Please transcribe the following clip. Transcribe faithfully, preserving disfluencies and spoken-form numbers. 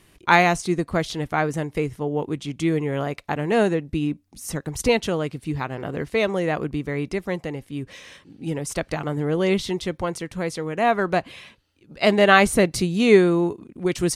I asked you the question, if I was unfaithful, what would you do? And you're like, I don't know, there'd be circumstantial. Like if you had another family, that would be very different than if you, you know, stepped out on the relationship once or twice or whatever. But, and then I said to you, which was